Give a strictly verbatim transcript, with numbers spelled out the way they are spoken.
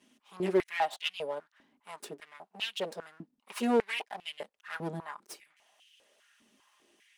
He never thrashed anyone, answered the monk. No, gentlemen, if you will wait a minute, I will announce you.